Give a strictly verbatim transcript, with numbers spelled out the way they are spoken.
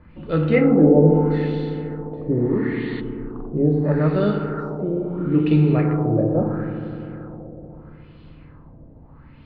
Again, we will need to use another C looking like the letter.